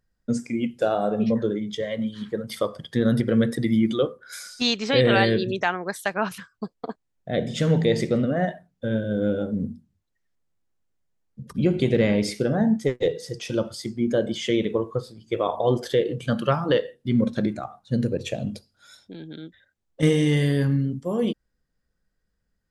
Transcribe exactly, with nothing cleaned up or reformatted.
scritta del mondo dei geni che non ti fa, che non ti permette di dirlo. Sì, di solito la Eh, limitano questa cosa. eh, diciamo che secondo me ehm, io chiederei sicuramente se c'è la possibilità di scegliere qualcosa di- che va oltre il naturale, l'immortalità, cento per cento. Mhm. E poi